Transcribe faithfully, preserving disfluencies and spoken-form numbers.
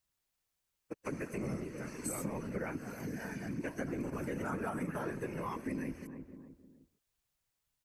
Pagdating mo dito sa obra, natabi mo pa din lang ang ibalad ng mga Pinay.